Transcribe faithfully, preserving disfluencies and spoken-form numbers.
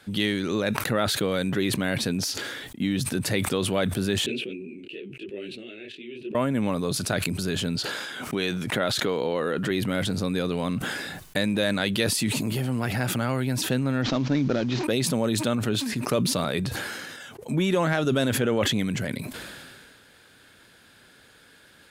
You let Carrasco and Dries Mertens use to take those wide positions when De Bruyne's not, and actually use De Bruyne in one of those attacking positions with Carrasco or Dries Mertens on the other one. And then I guess you can give him like half an hour against Finland or something, but just based on what he's done for his club side, we don't have the benefit of watching him in training.